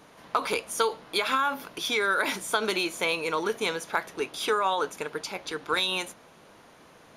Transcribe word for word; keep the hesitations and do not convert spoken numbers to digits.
Okay, so you have here somebody saying, you know, lithium is practically a cure-all. It's going to protect your brains.